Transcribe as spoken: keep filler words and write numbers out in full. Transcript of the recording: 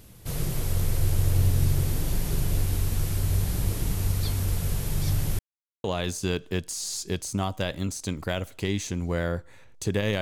Realize that it's it's not that instant gratification where today